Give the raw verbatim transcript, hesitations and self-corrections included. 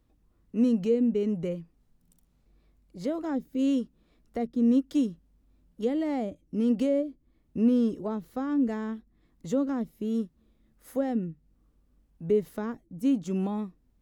ningembende geografi tekiniki yele ninge ni wafanga geografi fuem befa di jumɛn